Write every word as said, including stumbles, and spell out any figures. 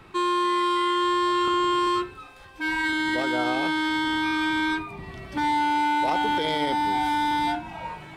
Devagar. Quatro tempos.